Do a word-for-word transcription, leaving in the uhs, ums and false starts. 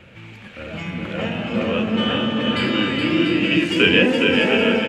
Свет, свет.